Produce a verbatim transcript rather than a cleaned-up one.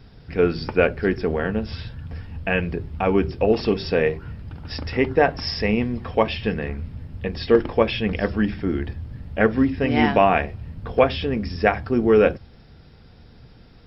because that creates awareness. And I would also say, take that same questioning and start questioning every food, everything yeah. you buy. Question exactly where that